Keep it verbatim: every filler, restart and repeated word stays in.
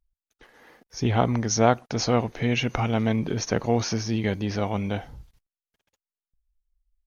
Sie haben gesagt, das Europäische Parlament ist der große Sieger dieser Runde.